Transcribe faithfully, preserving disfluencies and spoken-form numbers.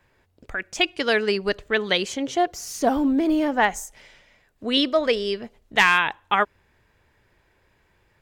particularly with relationships, so many of us, we believe that our